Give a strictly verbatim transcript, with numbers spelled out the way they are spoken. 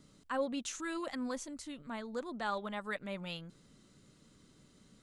I will be true and listen to my little bell whenever it may ring.